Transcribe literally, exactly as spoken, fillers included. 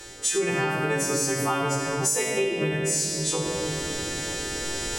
Two and a half minutes listed finals. Let's take eight minutes. So